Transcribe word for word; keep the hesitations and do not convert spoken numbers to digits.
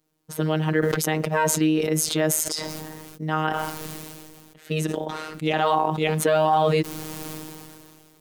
than one hundred percent capacity is just not feasible at all. Yeah. And so all these